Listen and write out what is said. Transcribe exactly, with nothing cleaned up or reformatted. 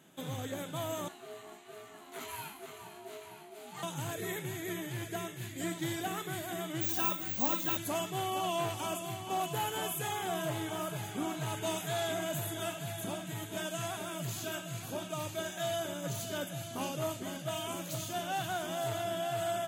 ما عریدم میگیرم امشب حاجتامو از مادر زیران رو لبا اسم تو میدرخشه خدا به عشقت ما رو میبخشه